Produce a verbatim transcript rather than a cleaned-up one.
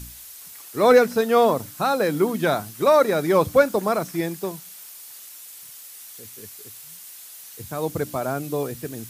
Gloria al Señor. Aleluya. Gloria a Dios. ¿Pueden tomar asiento? He estado preparando este mensaje.